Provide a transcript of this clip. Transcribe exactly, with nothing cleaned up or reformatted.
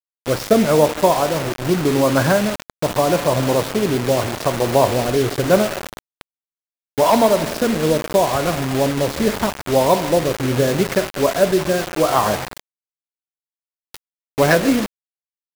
والسمع والطاعة له ذل ومهانة، فخالفهم رسول الله صلى الله عليه وسلم وأمر بالسمع والطاعة لهم والنصيحة، وغلظ في ذلك وأبدى وأعاد. وهذه